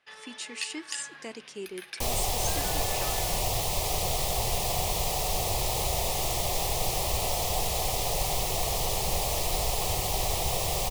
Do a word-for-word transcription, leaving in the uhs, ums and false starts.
feature shifts dedicated to a specific